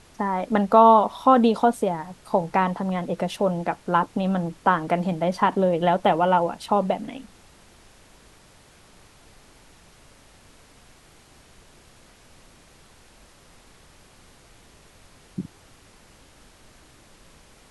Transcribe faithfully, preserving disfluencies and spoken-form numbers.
ใช่มันก็ข้อดีข้อเสียของการทำงานเอกชนกับรัฐนี่มันต่างกันเห็นได้ชัดเลยแล้วแต่ว่าเราอะชอบแบบไหน